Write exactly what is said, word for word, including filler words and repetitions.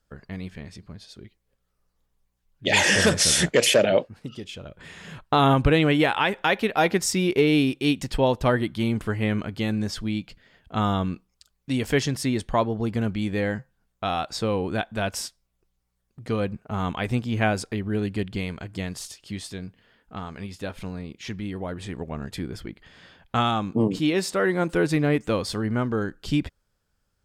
any fantasy points this week. Yeah, get shut out. Get shut out. Um, but anyway, yeah, I, I could I could see a eight to twelve target game for him again this week. Um, the efficiency is probably going to be there, uh, so that that's good. Um, I think he has a really good game against Houston, um, and he's definitely should be your wide receiver one or two this week. Um, mm. He is starting on Thursday night though, so remember keep